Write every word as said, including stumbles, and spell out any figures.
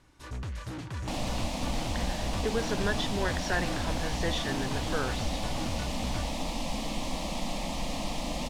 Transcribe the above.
It was a much more exciting composition than the first.